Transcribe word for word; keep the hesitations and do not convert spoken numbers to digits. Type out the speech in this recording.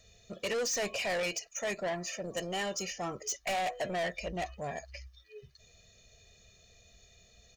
It also carried programs from the now-defunct Air America network.